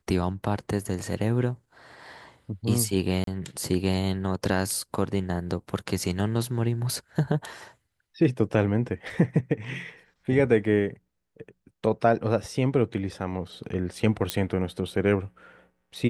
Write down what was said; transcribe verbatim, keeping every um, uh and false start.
activan partes del cerebro y Ujú. siguen, siguen otras coordinando, porque si no nos morimos. Sí, totalmente. Fíjate que total, o sea, siempre utilizamos el cien por ciento de nuestro cerebro. Si